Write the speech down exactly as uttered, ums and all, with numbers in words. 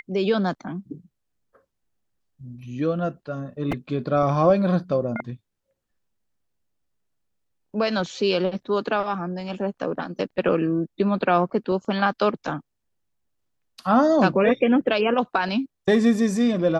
de Jonathan. Jonathan, el que trabajaba en el restaurante. Bueno, sí, él estuvo trabajando en el restaurante, pero el último trabajo que tuvo fue en la torta. Ah, ¿Te ok. acuerdas que nos traía los panes? Sí, sí, sí, sí, el de la